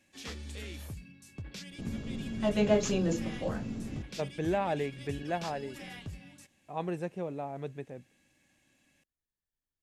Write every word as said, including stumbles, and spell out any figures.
I think I've seen this before. طب بالله عليك بالله عليك عمرو زكي ولا عماد متعب؟